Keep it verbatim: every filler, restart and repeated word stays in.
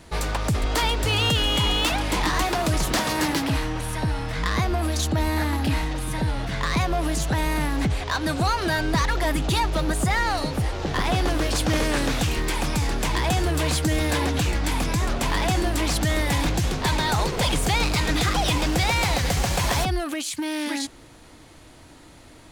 I'm the one 난 나로 가득 can't find myself. I am a rich man. I am a rich man. I am a rich man. I'm my own biggest fan and I'm high in the man. I am a rich man.